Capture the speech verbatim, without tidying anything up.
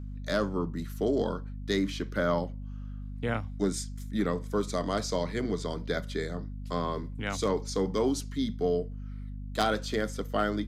ever before. Dave Chappelle yeah. was, you know, the first time I saw him was on Def Jam. Um, yeah. So, so those people got a chance to finally